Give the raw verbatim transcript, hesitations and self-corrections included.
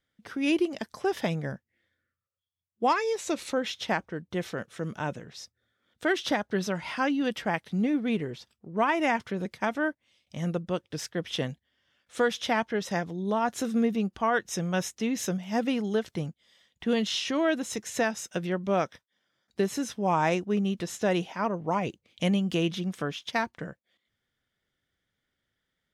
Creating a cliffhanger. Why is the first chapter different from others? First chapters are how you attract new readers right after the cover and the book description. First chapters have lots of moving parts and must do some heavy lifting to ensure the success of your book. This is why we need to study how to write an engaging first chapter.